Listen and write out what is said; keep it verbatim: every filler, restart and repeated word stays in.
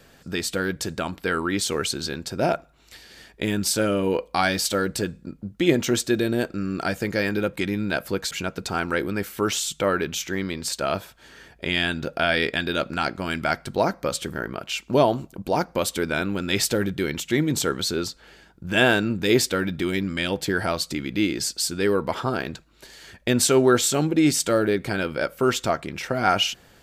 they started to dump their resources into that. And so I started to be interested in it, and I think I ended up getting a Netflix subscription at the time, right when they first started streaming stuff, and I ended up not going back to Blockbuster very much. Well, Blockbuster then, when they started doing streaming services, then they started doing mail to your house D V Ds, so they were behind. And so where somebody started kind of at first talking trash,